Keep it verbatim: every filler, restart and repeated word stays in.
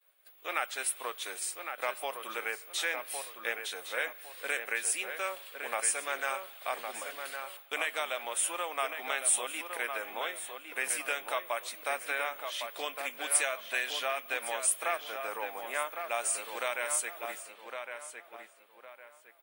În acest proces, în acest raportul proces, recent M C V reprezintă un asemenea argument. În egală măsură, un argument solid, credem noi, rezidă în capacitatea și contribuția deja demonstrată de România la asigurarea securității.